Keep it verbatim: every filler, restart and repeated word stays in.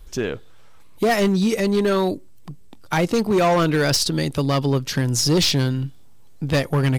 too. Yeah, and you, and you know, I think we all underestimate the level of transition that we're going to